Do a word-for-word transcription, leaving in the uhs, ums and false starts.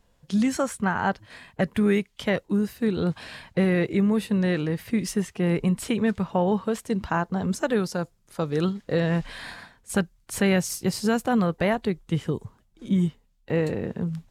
Lige så snart, at du ikke kan udfylde øh, emotionelle, fysiske, intime behov hos din partner, jamen, så er det jo så farvel. Øh, så så jeg, jeg synes også, der er noget bæredygtighed i, øh,